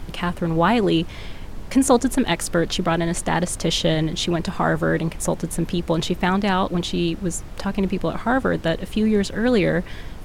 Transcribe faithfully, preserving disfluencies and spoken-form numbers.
Catherine Wiley consulted some experts. She brought in a statistician, and she went to Harvard and consulted some people. And she found out when she was talking to people at Harvard that a few years earlier,